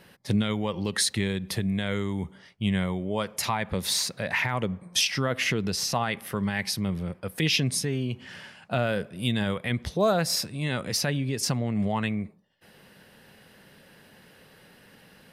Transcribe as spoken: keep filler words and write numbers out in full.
to know what looks good, to know, you know, what type of, how to structure the site for maximum efficiency, uh, you know, and plus, you know, say you get someone wanting